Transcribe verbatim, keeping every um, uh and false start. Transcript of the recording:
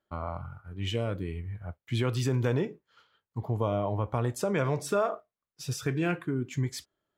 à déjà des, à plusieurs dizaines d'années. Donc on va, on va parler de ça. Mais avant de ça, ça serait bien que tu m'expliques